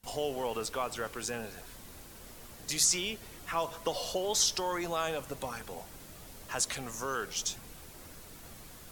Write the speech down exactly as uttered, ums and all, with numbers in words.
the whole world as God's representative. Do you see how the whole storyline of the Bible has converged